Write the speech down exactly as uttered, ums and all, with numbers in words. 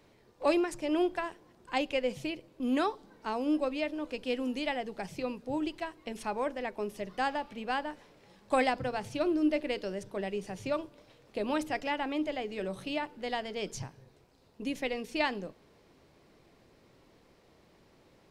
Hoy más que nunca hay que decir no a un gobierno que quiere hundir a la educación pública en favor de la concertada privada con la aprobación de un decreto de escolarización que muestra claramente la ideología de la derecha, diferenciando